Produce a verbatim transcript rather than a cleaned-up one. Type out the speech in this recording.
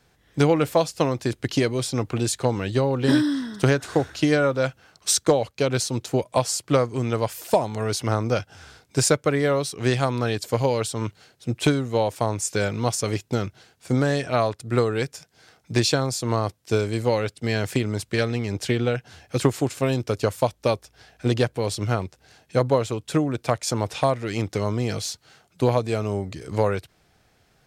Det håller fast honom till piketbussen och polis kommer. Jag och Linn står helt chockerade och skakade som två asplöv, undrar vad fan var det som hände. Det separerar oss och vi hamnar i ett förhör som, som tur var fanns det en massa vittnen. För mig är allt blurrigt. Det känns som att eh, vi varit med en filminspelning, en thriller. Jag tror fortfarande inte att jag fattat eller greppat vad som hänt. Jag är bara så otroligt tacksam att Harry inte var med oss. Då hade jag nog varit